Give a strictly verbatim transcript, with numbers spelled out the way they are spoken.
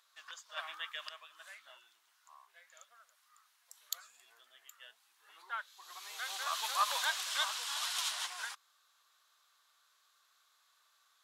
दस ट्रैकिंग में कैमरा पकड़ना सिग्नल ले लो। राइट आओ थोड़ा सा करने की क्या चीज है स्टार्ट पकड़ना ही भागो भागो